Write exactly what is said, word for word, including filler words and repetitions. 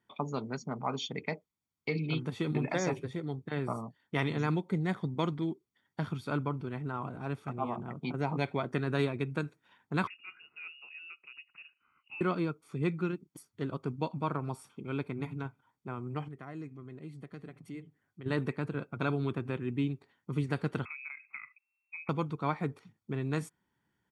حظّ الناس من بعض الشركات طَب اللي ده شيء ممتاز، للأسف ده شيء ممتاز، آه، يعني أنا بالضبط. ممكن ناخد برضه آخر سؤال برضه لإن إحنا عارف آه يعني طبعًا، أنا أكيد اتفضل. حضرتك وقتنا ضيّق جدًا، هناخ إيه رأيك في هجرة الأطباء برّه مصر؟ يقول لك إن إحنا لمّا بنروح نتعالج ما بنلاقيش دكاترة كتير، بنلاقي الدكاترة أغلبهم متدربين، ما فيش دكاترة أنت برضه كواحد من الناس